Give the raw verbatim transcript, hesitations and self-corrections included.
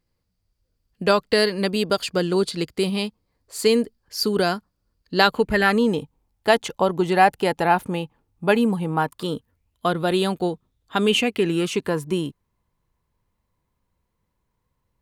Doctor نبی بخش بلوچ لکھتے ہیں سندھ سورہ لاکھو پھلانی نے کچھ اور گجرات کے اطراف میں بڑی مہمات کیں اور وریوں کو ہمیشہ کے لیے شکست دی۔